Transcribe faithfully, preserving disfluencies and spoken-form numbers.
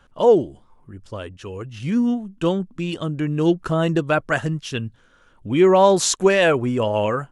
"Oh," replied George, "you don't be under no kind of apprehension. We're all square, we are."